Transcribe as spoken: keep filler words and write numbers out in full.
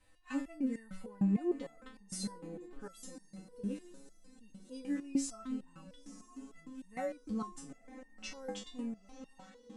Having therefore no doubt concerning the person of the thief, he eagerly sought him out, and very bluntly charged him with the fact.